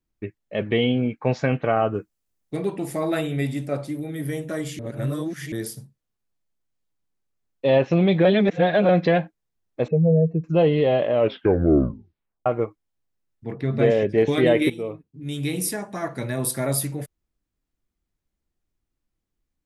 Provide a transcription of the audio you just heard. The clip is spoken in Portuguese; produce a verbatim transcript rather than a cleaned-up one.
É bem concentrado. Quando tu fala em meditativo, me vem Tai Chi, bacana o Shiatsu. É, se não me engano, é, é, não, é, é semelhante a isso daí. É, é, acho que é um Porque o Tai Chi, de- desse ninguém, Aikido. ninguém se ataca, né? Os caras ficam